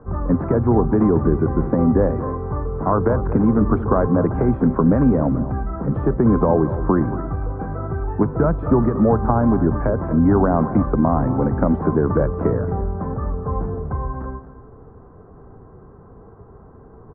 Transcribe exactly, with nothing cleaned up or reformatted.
and schedule a video visit the same day. Our vets can even prescribe medication for many ailments, and shipping is always free. With Dutch, you'll get more time with your pets and year-round peace of mind when it comes to their vet care.